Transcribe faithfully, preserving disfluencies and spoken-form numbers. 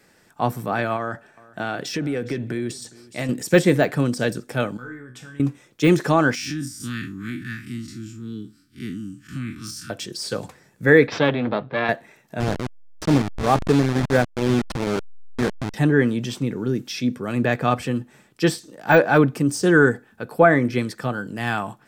off of I R. Uh, should be a good boost, and especially if that coincides with Kyler Murray returning, James Conner should touches. So very exciting about that. Uh, someone dropped them in the redraft league, or you're a contender and you just need a really cheap running back option. Just I, I would consider acquiring James Conner now